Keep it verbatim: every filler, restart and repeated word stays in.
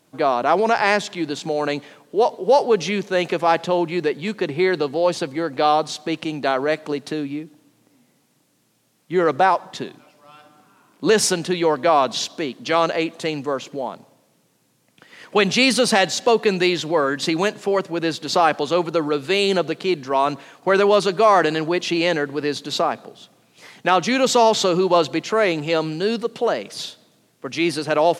God. I want to ask you this morning, what, what would you think if I told you that you could hear the voice of your God speaking directly to you? You're about to. Listen to your God speak. John eighteen, verse one. When Jesus had spoken these words, he went forth with his disciples over the ravine of the Kidron, where there was a garden in which he entered with his disciples. Now Judas also, who was betraying him, knew the place, for Jesus had often